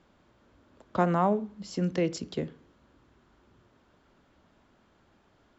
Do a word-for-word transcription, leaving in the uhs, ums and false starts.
канал синтетики